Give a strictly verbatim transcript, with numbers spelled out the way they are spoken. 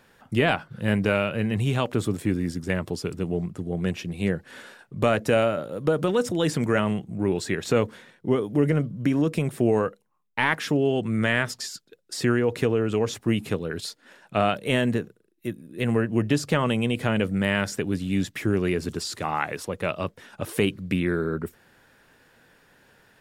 Yeah, and uh, and, and he helped us with a few of these examples that, that, we'll, that we'll mention here. But uh, but but let's lay some ground rules here. So we're, we're going to be looking for actual masked serial killers or spree killers, uh, and it, and we're we're discounting any kind of mask that was used purely as a disguise, like a a, a fake beard.